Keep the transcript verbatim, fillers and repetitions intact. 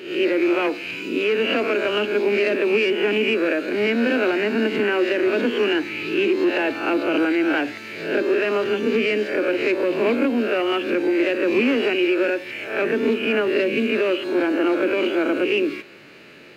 I de Bilbao. I és això perquè el nostre convidat avui és Joni Dígoras, membre de la Mesa Nacional d'Herri Batasuna i diputat al Parlament Basc. Recordem als nostres oients que per fer qualsevol pregunta al nostre convidat avui, a Joni Dígoras, cal que truquin al tres dos dos, quaranta-nou catorze, repetint